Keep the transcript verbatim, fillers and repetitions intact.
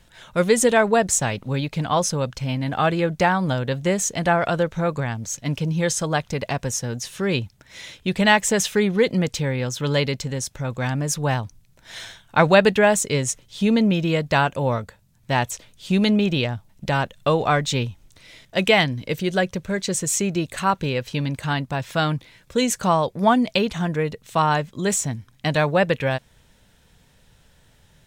Or visit our website where you can also obtain an audio download of this and our other programs and can hear selected episodes free. You can access free written materials related to this program as well. Our web address is human media dot org. That's human media dot org. Again, if you'd like to purchase a C D copy of Humankind by phone, please call one eight hundred five LISTEN and our web address